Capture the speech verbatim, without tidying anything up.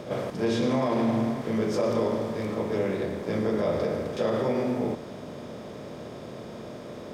Deci nu am învățat-o din copilărie, din păcate. Și acum,